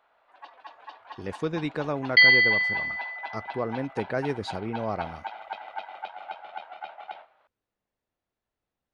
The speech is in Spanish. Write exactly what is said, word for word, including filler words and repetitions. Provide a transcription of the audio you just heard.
Le fue dedicada una calle de Barcelona, actualmente calle de Sabino Arana.